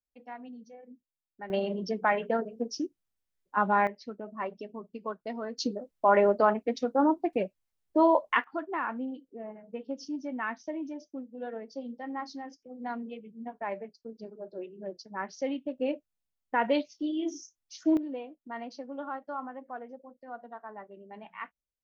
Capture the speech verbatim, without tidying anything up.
এটা আমি নিজের মানে নিজের বাড়িতেও দেখেছি। আমার ছোট ভাইকে ভর্তি করতে হয়েছিল, পরে ও তো অনেকটা ছোট আমার থেকে। তো এখন না আমি আহ, দেখেছি যে নার্সারি যে স্কুলগুলো রয়েছে, ইন্টারন্যাশনাল স্কুল নাম দিয়ে বিভিন্ন প্রাইভেট স্কুল যেগুলো তৈরি হয়েছে নার্সারি থেকে, তাদের ফিজ শুনলে মানে সেগুলো হয়তো আমাদের কলেজে পড়তে অত টাকা লাগেনি, মানে